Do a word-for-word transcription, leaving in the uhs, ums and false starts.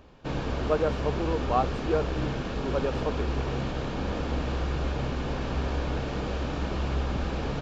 দু হাজার সতেরো বা ছিয়াত্তর দু হাজার সতেরো